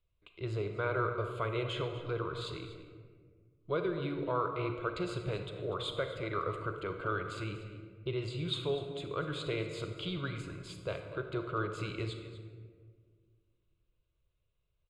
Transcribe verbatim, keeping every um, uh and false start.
is a matter of financial literacy. Whether you are a participant or spectator of cryptocurrency, it is useful to understand some key reasons that cryptocurrency is